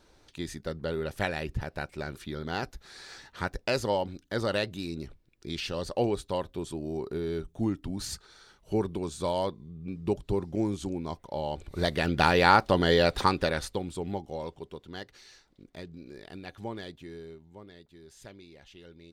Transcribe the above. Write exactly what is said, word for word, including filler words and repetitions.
készített belőle felejthetetlen filmet. Hát ez a, ez a regény és az ahhoz tartozó ö, kultusz hordozza doktor Gonzónak a legendáját, amelyet Hunter S. Thompson maga alkotott meg. Ennek van egy, van egy személyes élmény.